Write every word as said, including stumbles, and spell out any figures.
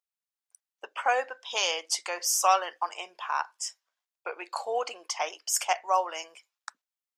The probe appeared to go silent on impact, but recording tapes kept rolling.